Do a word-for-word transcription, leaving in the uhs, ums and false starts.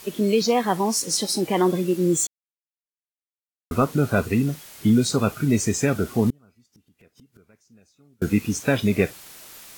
et qu'une légère avance sur son calendrier d'initiation. Le vingt-neuf avril, il ne sera plus nécessaire de fournir un justificatif de vaccination ou de dépistage négatif.